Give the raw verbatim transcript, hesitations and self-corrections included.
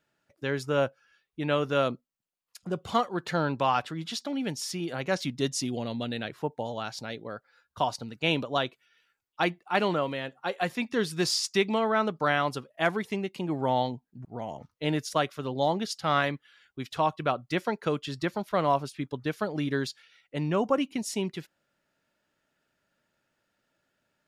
There's the, you know, the, the punt return bots where you just don't even see, I guess you did see one on Monday Night Football last night where it cost them the game, but like, I, I don't know, man. I, I think there's this stigma around the Browns of everything that can go wrong, wrong. And it's like for the longest time, we've talked about different coaches, different front office people, different leaders, and nobody can seem to